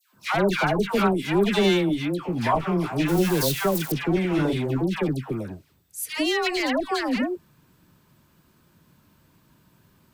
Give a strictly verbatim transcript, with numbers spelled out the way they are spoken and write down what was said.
அதற்கு அடுத்த ஏவுகணையை இயக்கும் வாகனம் அங்கிருந்து ரஷ்யாவுக்கு திரும்பியுள்ளது என்றும் தெரிவித்துள்ளனர்.